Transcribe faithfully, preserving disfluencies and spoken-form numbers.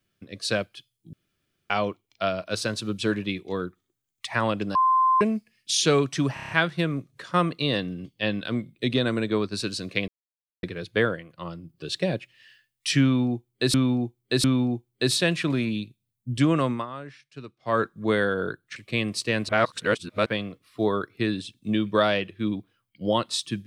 except without uh, a sense of absurdity or talent in that. So to have him come in, and I'm again, I'm going to go with the Citizen Kane. I think it has bearing on the sketch to to to essentially do an homage to the part where Kane stands out for his new bride who wants to